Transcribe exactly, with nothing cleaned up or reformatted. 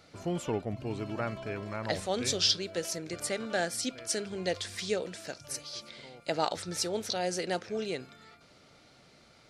Alfonso lo compose durante una notte. Alfonso schrieb es im Dezember siebzehnhundertvierundvierzig. Er war auf Missionsreise in Apulien.